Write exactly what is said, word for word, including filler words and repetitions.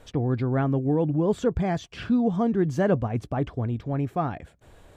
Storage around the world will surpass two hundred zettabytes by twenty twenty-five.